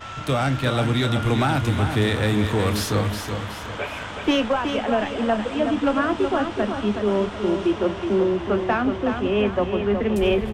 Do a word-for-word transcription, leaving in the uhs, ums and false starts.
Anche al lavorio diplomatico che è in corso. Sì, guardi, allora il lavorio diplomatico è partito subito, soltanto che dopo due o tre mesi